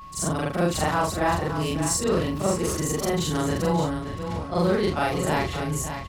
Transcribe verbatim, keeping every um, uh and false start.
Someone approached the house rapidly and stood and focused his attention on the door. Alerted by his actions,